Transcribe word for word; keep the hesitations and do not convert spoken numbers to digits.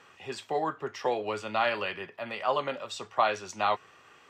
His forward patrol was annihilated, and the element of surprise is now